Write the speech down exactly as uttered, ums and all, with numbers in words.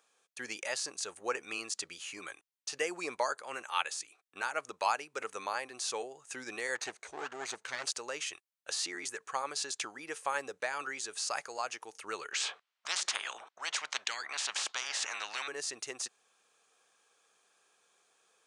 through the essence of what it means to be human. Today we embark on an odyssey, not of the body but of the mind and soul, through the narrative corridors of Constellation, a series that promises to redefine the boundaries of psychological thrillers. This tale, rich with the darkness of space and the luminous intensity